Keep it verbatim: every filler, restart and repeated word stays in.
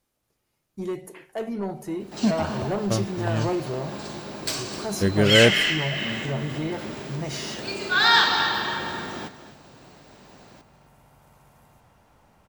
Il est alimenté par l'Angelina River, le principal affluent de la rivière Neches.